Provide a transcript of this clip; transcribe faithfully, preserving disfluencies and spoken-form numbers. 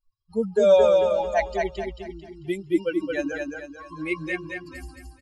good uh, activity, being being together, make them them